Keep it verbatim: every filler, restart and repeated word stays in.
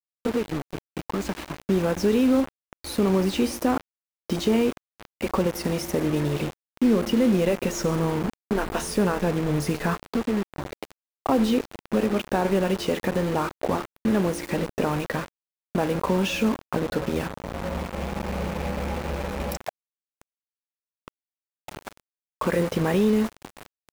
Cosa fa? Viva Zurigo, sono musicista, D J e collezionista di vinili. Inutile dire che sono un'appassionata di musica. Oggi vorrei portarvi alla ricerca dell'acqua nella musica elettronica, dall'inconscio all'utopia. Correnti marine,